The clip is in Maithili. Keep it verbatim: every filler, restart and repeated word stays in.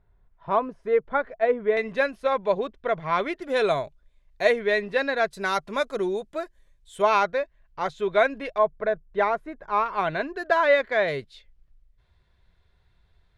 हम शेफक एहि व्यंजनसँ बहुत प्रभावित भेलहुँ। एहि व्यंजन रचनात्मक रूप, स्वाद आ सुगंधि अप्रत्याशित आ आनन्ददायक अछि।